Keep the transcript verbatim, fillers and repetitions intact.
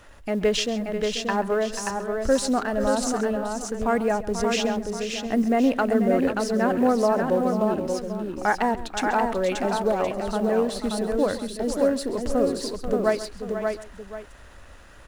ambition, ambition, avarice, avarice, personal animosity, animosity party opposition, opposition, and many other and motives, many other not more laudable than these, are apt to are operate apt to as well upon those who support as those who oppose the right.